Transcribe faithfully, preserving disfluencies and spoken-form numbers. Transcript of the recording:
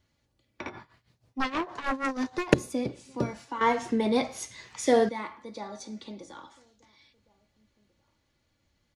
Now I will let that sit for five minutes so that the gelatin can dissolve.